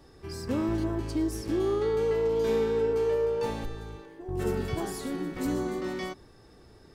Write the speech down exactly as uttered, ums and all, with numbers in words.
Solo Gesù, un passo in più.